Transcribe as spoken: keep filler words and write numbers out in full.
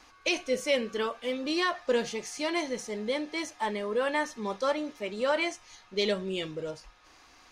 Este centro envía proyecciones descendentes a neuronas motor inferiores de los miembros.